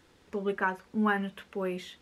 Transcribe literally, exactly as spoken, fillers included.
publicado um ano depois